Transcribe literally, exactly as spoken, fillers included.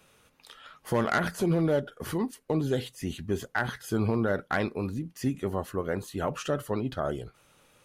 Von achtzehnhundertfünfundsechzig bis achtzehnhunderteinundsiebzig war Florenz die Hauptstadt von Italien.